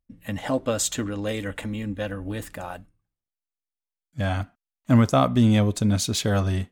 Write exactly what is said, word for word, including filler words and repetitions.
and help us to relate or commune better with God. Yeah. And without being able to necessarily